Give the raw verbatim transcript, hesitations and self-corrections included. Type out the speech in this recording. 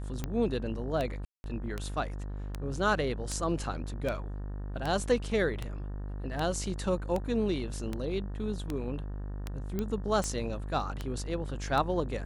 was wounded in the leg at Captain Beer's fight, and was not able sometime to go. But as they carried him, and as he took oaken leaves and laid to his wound, and through the blessing of God he was able to travel again,